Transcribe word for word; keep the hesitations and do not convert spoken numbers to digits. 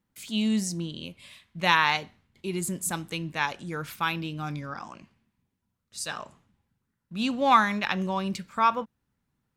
confuse me that it isn't something that you're finding on your own. So be warned, I'm going to probably